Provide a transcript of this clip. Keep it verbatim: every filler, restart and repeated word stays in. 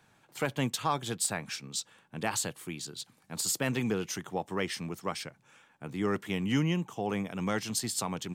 threatening targeted sanctions and asset freezes and suspending military cooperation with Russia, and the European Union calling an emergency summit in